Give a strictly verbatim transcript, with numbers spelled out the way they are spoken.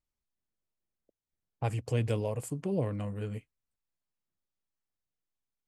Have you played a lot of football or not really?